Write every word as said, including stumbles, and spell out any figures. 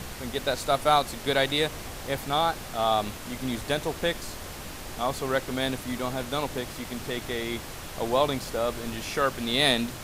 and get that stuff out, it's a good idea. If not, um, you can use dental picks. I also recommend, if you don't have dental picks, you can take a, a welding stub and just sharpen the end